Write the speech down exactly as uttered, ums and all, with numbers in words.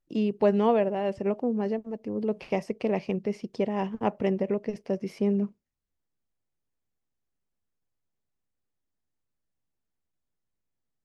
Y pues no, ¿verdad? Hacerlo como más llamativo es lo que hace que la gente sí quiera aprender lo que estás diciendo.